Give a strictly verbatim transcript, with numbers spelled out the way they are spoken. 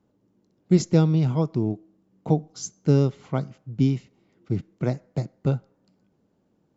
please tell me how to cook stir fried beef with black pepper